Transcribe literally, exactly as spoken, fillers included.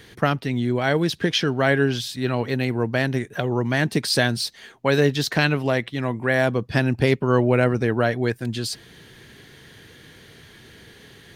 prompting you. I always picture writers, you know, in a romantic, a romantic sense, where they just kind of like, you know, grab a pen and paper or whatever they write with and just